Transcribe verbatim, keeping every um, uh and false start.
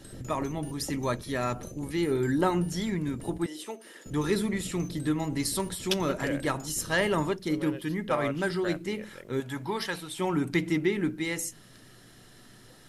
Le Parlement bruxellois qui a approuvé euh, lundi une proposition de résolution qui demande des sanctions euh, à l'égard d'Israël, un vote qui a été obtenu par une majorité euh, de gauche associant le P T B, le P S